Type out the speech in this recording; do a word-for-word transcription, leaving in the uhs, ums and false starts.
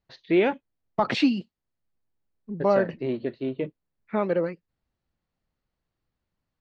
राष्ट्रीय पक्षी अच्छा बर्ड। ठीक है ठीक है। हाँ मेरे भाई।